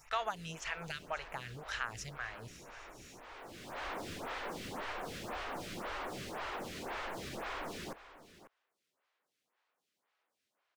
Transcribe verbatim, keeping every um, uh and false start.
ก็วันนี้ฉันรับบริการลูกค้าใช่ไหม